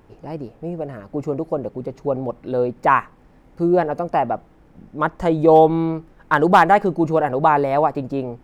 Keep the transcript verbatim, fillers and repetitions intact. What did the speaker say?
ได้ดิไม่มีปัญหากูชวนทุกคนเดี๋ยวกูจะชวนหมดเลยจ้ะเพื่อนเอาตั้งแต่แบบมัธยมอนุบาลได้คือกูชวนอนุบาลแล้วอะจริงๆ